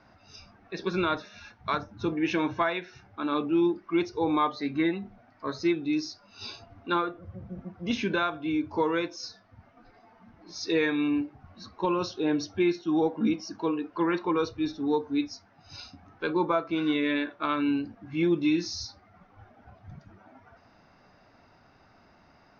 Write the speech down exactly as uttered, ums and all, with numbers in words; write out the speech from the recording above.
Let's put in at, at subdivision five, and I'll do create all maps again. I'll save this. Now this should have the correct um, color um, space to work with, the correct color space to work with. If I go back in here and view this,